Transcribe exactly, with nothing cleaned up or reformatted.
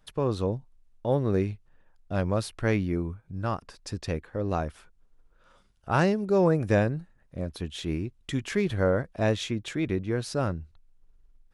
disposal, only I must pray you not to take her life." "I am going, then," answered she, "to treat her as she treated your son."